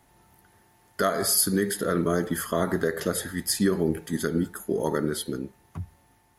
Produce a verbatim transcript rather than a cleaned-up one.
Da ist zunächst einmal die Frage der Klassifizierung dieser Mikroorganismen.